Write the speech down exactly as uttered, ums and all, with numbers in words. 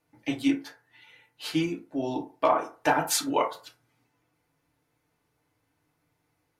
Egypt, he will buy that sword.